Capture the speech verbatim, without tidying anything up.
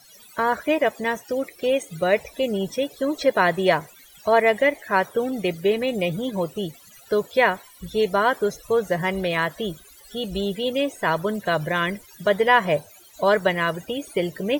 आखिर अपना suitcase birth के नीचे क्यों छिपा दिया, और अगर खातून डिब्बे में नहीं होती तो क्या ये बात उसको ज़हन में आती कि बीवी ने साबुन का ब्रांड बदला है और बनावटी सिल्क में